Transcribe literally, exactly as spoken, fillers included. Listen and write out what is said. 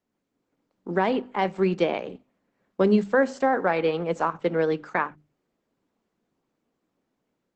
Write every day. When you first start writing, it's often really crap.